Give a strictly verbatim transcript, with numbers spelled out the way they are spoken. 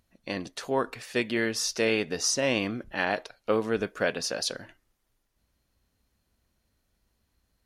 and torque figures stay the same at over the predecessor.